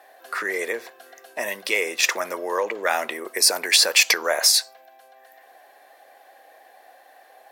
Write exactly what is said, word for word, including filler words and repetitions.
creative, and engaged when the world around you is under such duress.